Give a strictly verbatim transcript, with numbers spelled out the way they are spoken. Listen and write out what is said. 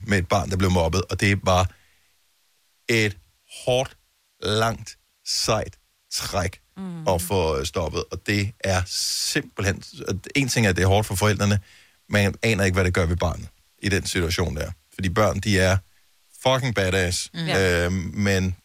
med et barn, der blev mobbet, og det var et hårdt, langt, sejt træk mm. at få stoppet, og det er simpelthen... En ting er, at det er hårdt for forældrene, man aner ikke, hvad det gør ved barnet i den situation der. Fordi børn, de er fucking badass, mm. øh, men